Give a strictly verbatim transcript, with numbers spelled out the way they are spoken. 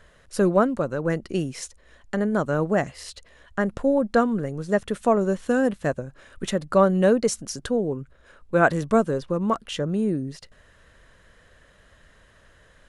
So one brother went east, and another west, and poor Dummling was left to follow the third feather, which had gone no distance at all, whereat his brothers were much amused.